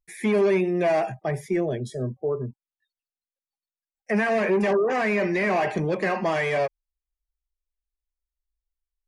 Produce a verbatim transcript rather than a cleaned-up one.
feeling, uh, my feelings are important. And now, now where I am now, I can look out my uh,